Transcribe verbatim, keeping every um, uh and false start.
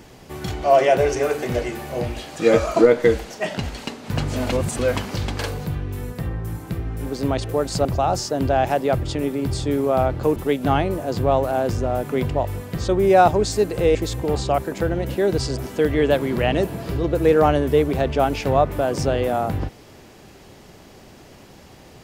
Oh yeah, there's the other thing that he owned. Yeah, record. Yeah, both there. It was in my sports uh, class, and I uh, had the opportunity to uh, coach grade nine as well as uh, grade twelve. So we uh, hosted a school soccer tournament here. This is the third year that we ran it. A little bit later on in the day, we had John show up as a uh,